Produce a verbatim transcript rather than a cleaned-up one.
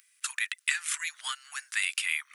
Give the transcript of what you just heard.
Who did everyone when they came.